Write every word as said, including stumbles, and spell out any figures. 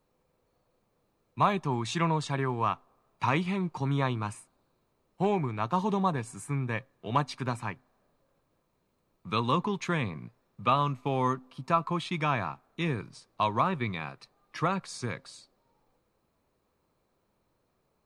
前と後ろの車両は大変混み合います。ホーム中ほどまで進んでお待ちください。The local train bound for Kitakoshigaya is arriving at track six.